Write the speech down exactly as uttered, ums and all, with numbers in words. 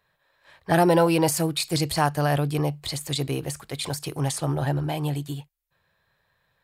Na ramenou ji nesou čtyři přátelé rodiny, přestože by ji ve skutečnosti uneslo mnohem méně lidí.